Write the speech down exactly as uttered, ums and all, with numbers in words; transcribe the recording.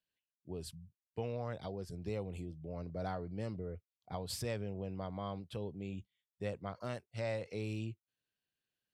was born. I wasn't there when he was born, but I remember I was seven when my mom told me that my aunt had a